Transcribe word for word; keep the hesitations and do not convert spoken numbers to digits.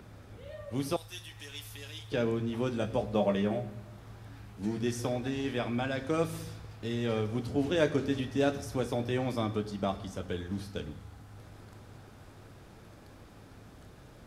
Vous sortez du périphérique au niveau de la porte d'Orléans, vous descendez vers Malakoff et euh, vous trouverez à côté du théâtre soixante et onze un petit bar qui s'appelle Loustalou.